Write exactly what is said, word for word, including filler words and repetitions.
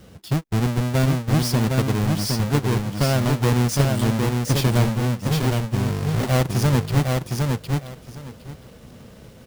Ki benim bundan bir sene kadar öncesinde de tamamen deneysel üzerinde neşelendiğim, neşelendiğim artizan ekmek, artizan ekmek